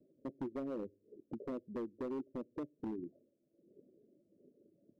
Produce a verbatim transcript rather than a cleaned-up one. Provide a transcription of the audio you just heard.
but desire because they don't have destiny.